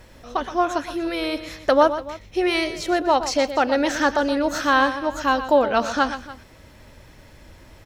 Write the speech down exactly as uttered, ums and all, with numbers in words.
ขอโทษค่ะพี่เมย์แต่ว่าพี่เมย์ช่วยบอกเชฟก่อนได้ไหมคะตอนนี้ลูกค้าลูกค้าโกรธแล้วค่ะ